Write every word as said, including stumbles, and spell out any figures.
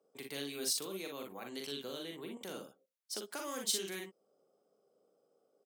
to tell you a story about one little girl in winter. So come on, children.